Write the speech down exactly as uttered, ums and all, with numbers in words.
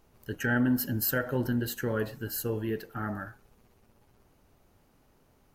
The Germans encircled and destroyed the Soviet armour.